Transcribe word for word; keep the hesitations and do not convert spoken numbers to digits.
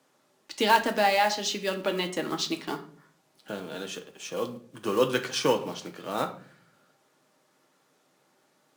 פתירת הבעיה של שוויון בנטל, מה שנקרא. כן, אלה שאלות גדולות וקשות, מה שנקרא.